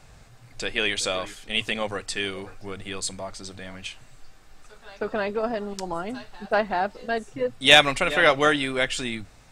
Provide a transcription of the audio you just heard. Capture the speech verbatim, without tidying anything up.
to heal yourself. Anything over a two would heal some boxes of damage. So can I go ahead and roll mine? Since I have med kits? Yeah, but I'm trying to figure out where you actually